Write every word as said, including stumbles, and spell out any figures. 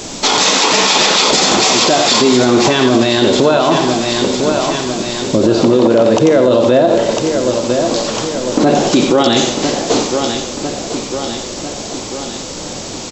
You've got to be your own cameraman as well. We'll just move it over here a little bit. Let's keep running.